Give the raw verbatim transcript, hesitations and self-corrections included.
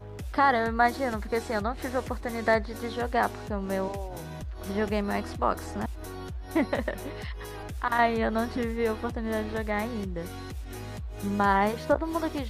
Cara, eu imagino, porque assim, eu não tive a oportunidade de jogar, porque o meu videogame é o Xbox, né? Ai, eu não tive a oportunidade de jogar ainda. Mas todo mundo que